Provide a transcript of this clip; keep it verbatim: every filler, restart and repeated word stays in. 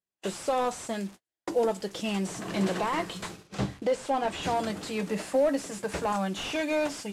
the sauce and all of the cans in the back. This one I've shown it to you before. This is the flour and sugar, so